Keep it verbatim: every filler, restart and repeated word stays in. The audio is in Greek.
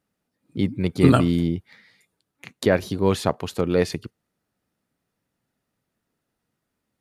Είναι και, ναι. δι... και αρχηγός στις αποστολές εκεί.